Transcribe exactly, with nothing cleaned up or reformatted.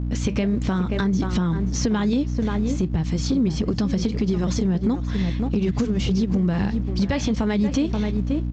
c'est quand même, enfin, enfin, se marier, c'est pas facile, mais c'est autant facile que divorcer maintenant. Et du coup, je me suis dit, bon bah, je dis pas que c'est une formalité,